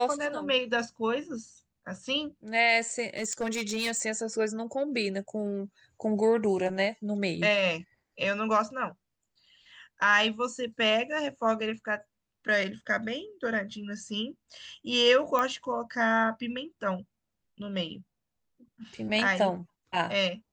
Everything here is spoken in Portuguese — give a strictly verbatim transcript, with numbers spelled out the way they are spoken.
quando é no meio das coisas, assim... É, escondidinho, assim, essas coisas não combinam com, com gordura, né? No meio. É, eu não gosto, não. Aí você pega, refoga ele ficar, pra ele ficar bem douradinho, assim. E eu gosto de colocar pimentão no meio. Pimentão. Aí, ah. É.